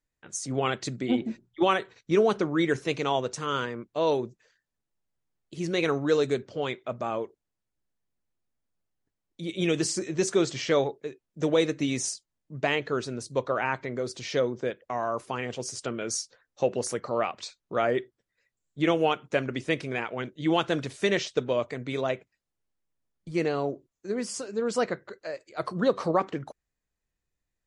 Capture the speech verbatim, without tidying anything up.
You want it to be, you want it, you don't want the reader thinking all the time, oh, he's making a really good point about, you, you know, this, this goes to show the way that these bankers in this book are acting goes to show that our financial system is hopelessly corrupt, right? You don't want them to be thinking that when you want them to finish the book and be like, you know, there was, there was like a, a, a real corrupted